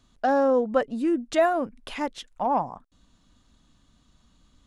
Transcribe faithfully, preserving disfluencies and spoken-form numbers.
Oh, but you don't catch all.